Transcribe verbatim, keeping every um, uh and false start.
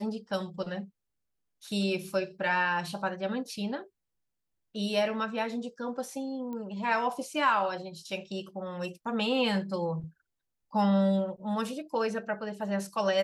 de campo, né? Que foi para Chapada Diamantina. E era uma viagem de campo, assim, real oficial. A gente tinha que ir com equipamento, com um monte de coisa para poder fazer as coletas